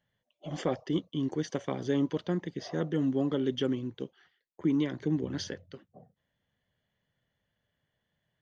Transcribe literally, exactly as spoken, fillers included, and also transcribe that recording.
Infatti, in questa fase è importante che si abbia un buon galleggiamento, quindi anche un buon assetto.